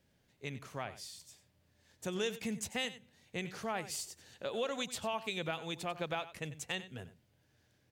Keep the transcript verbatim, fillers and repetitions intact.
in Christ, to live content in Christ. Uh, what are we talking about when we talk about contentment?